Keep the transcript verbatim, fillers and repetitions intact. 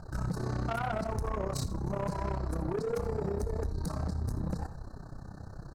I was along the way.